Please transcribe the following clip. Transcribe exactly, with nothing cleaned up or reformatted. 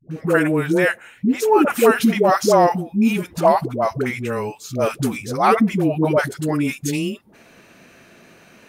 credit where it's there. He's one of the first people I saw who even talked about Pedro's uh, tweets. A lot of people will go back to twenty eighteen